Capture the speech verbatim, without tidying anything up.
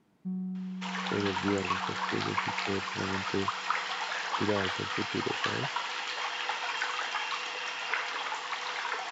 todos los días esas cosas y poder solamente tirar hacia el futuro, ¿sabes?